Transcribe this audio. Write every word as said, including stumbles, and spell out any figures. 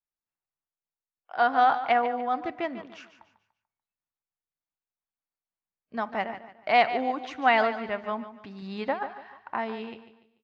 Aham, é o antepenúltimo. Não, pera. É, o último ela vira vampira, aí